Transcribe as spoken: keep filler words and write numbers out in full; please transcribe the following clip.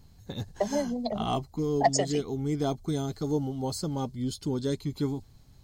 आपको अच्छा, मुझे उम्मीद है आपको यहाँ का वो मौसम आप यूज्ड टू हो जाए, क्योंकि वो